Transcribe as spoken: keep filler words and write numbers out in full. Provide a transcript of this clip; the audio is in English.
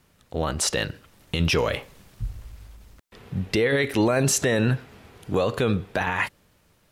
Lunston. Enjoy. Derek Lunston, welcome back.